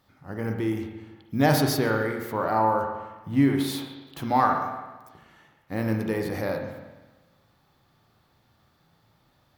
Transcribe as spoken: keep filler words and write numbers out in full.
are going to be necessary for our use tomorrow and in the days ahead.